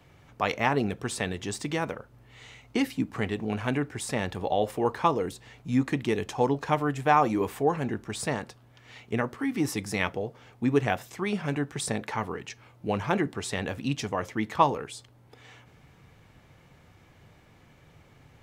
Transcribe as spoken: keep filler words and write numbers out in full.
by adding the percentages together. If you printed one hundred percent of all four colors, you could get a total coverage value of four hundred percent. In our previous example, we would have three hundred percent coverage, one hundred percent of each of our three colors.